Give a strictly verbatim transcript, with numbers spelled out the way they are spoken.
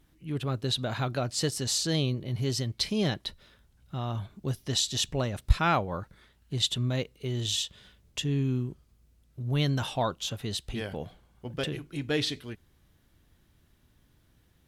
you were talking about this, about how God sets this scene, and his intent uh, with this display of power is to make is to win the hearts of his people. Yeah. Well, but to, he basically